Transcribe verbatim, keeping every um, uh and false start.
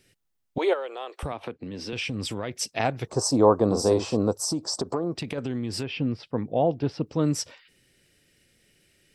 We are a nonprofit musicians' rights advocacy organization that seeks to bring together musicians from all disciplines